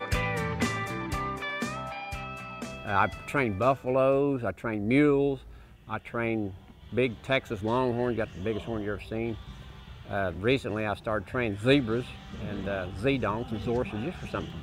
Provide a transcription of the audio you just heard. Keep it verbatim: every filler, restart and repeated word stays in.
I train buffaloes, I train mules, I train big Texas Longhorn, got the biggest one you've ever seen. Uh, recently I started training zebras and uh, Z-donks and zorses just for something